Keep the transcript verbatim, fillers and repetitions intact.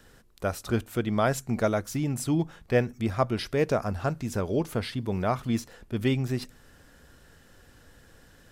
Das trifft für die meisten Galaxien zu, denn wie Hubble später anhand dieser Rotverschiebung nachwies, bewegen sich